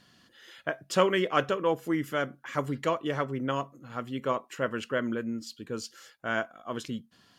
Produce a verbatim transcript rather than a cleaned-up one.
Uh, Tony, I don't know if we've um, have we got you, have we not? Have you got Trevor's Gremlins? Because uh, obviously